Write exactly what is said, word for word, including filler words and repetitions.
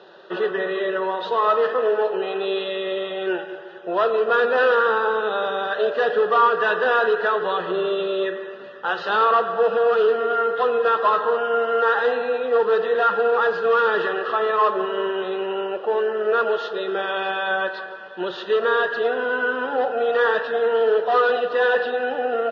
جبريل وصالح المؤمنين والملائكة بعد ذلك ظهير عسى ربه إن طلقكن أن يبدله أزواجا خيرا منكن مسلمات مسلمات مؤمنات قانتات